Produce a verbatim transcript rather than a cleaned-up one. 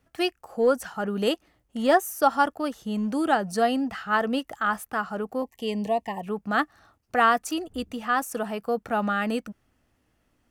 तात्त्विक खोजहरूले यस सहरको हिन्दु र जैन धार्मिक आस्थाहरूको केन्द्रका रूपमा प्राचीन इतिहास रहेको प्रमाणित